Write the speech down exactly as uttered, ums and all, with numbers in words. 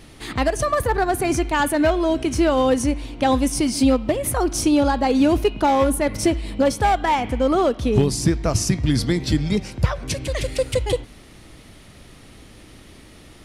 Agora deixa eu mostrar pra vocês de casa meu look de hoje, que é um vestidinho bem soltinho lá da Youth Concept. Gostou, Beto, do look? Você tá simplesmente...